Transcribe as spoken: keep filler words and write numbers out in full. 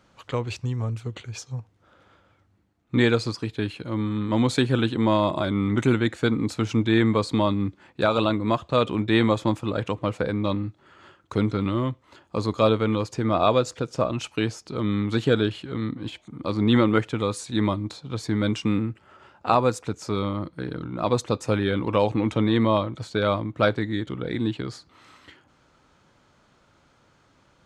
glaube ich, niemand wirklich so. Nee, das ist richtig. Ähm, man muss sicherlich immer einen Mittelweg finden zwischen dem, was man jahrelang gemacht hat und dem, was man vielleicht auch mal verändern könnte, ne? Also gerade wenn du das Thema Arbeitsplätze ansprichst, ähm, sicherlich, ähm, ich, also niemand möchte, dass jemand, dass die Menschen Arbeitsplätze, äh, einen Arbeitsplatz verlieren oder auch ein Unternehmer, dass der pleite geht oder ähnliches.